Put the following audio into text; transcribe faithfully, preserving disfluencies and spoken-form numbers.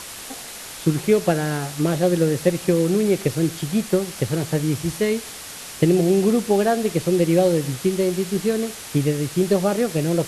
surgió para, más allá de lo de Sergio Núñez, que son chiquitos, que son hasta dieciséis, tenemos un grupo grande que son derivados de distintas instituciones y de distintos barrios que no los